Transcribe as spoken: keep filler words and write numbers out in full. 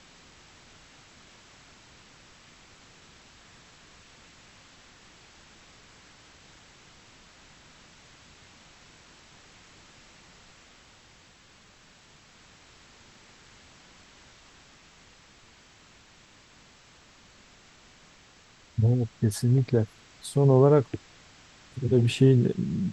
Evet, kesinlikle. Son olarak burada bir şey